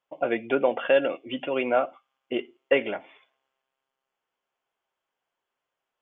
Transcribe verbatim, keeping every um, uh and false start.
avec deux d'entre elles, Vitorina et Aigle.